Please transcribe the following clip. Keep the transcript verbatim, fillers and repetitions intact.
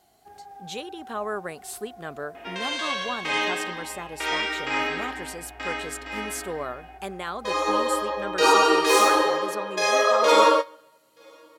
J D Power ranks Sleep Number number one in customer satisfaction with mattresses purchased in-store. And now the Queen Sleep Number Sofa is only one thousand dollars.